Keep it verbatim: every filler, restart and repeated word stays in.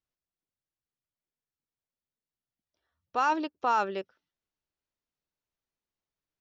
павлик павлик